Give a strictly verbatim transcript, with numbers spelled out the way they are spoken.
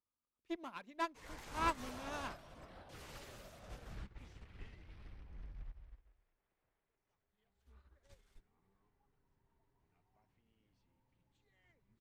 พี่หมาที่นั่งข้างๆมึงอะ